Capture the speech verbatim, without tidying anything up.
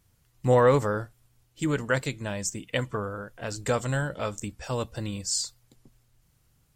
Moreover, he would recognize the emperor as governor of the Peloponnese.